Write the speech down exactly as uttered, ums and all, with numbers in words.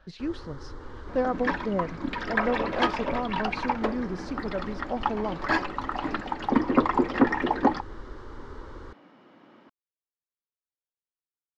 is useless. They are both dead, and no one else upon Barsoom knew the secret of these awful locks.